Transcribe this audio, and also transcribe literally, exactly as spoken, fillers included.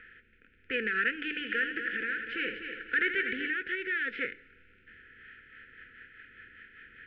તે નારંગીની ગંધ ખરાબ છે અને તે ઢીલા થઈ ગયા છે.